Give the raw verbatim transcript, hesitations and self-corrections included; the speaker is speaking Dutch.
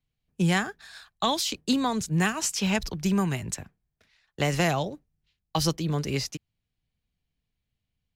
Ja, als je iemand naast je hebt op die momenten. Let wel, als dat iemand is die